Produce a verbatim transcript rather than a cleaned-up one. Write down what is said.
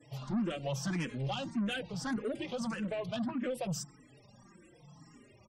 do that while sitting at ninety-nine percent, all because of environmental health and